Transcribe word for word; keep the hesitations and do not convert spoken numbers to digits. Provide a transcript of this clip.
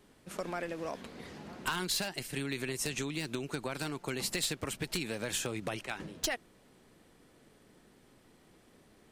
Informare l'Europa. ANSA e Friuli Venezia Giulia dunque guardano con le stesse prospettive verso i Balcani. Certo.